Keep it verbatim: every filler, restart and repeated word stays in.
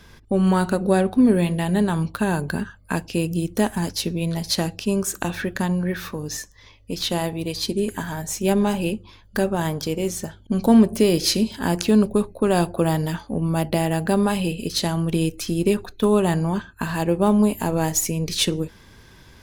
Omu mwaka gwa rukumi rwenda na mukaaga akeegiita aha kibiina kya King's African Rifles ekyabaire kiri ahansi y'amahe g'Abangyereza nk'omuteeki atyo nikwe kukuraakurana omu madaara g'amahe ekyamureetiire kutooranwa ahari bamwe abaasindikirwe.